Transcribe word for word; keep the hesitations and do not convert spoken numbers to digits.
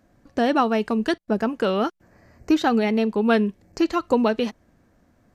tới bao vây công kích và cấm cửa. Tiếp sau người anh em của mình, TikTok cũng bởi vì